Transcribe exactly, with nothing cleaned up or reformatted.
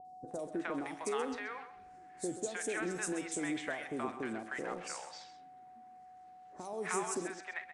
tell people, tell not, people to. not to. So just, so just at least make sure you thought through the prenuptials. How is How this going to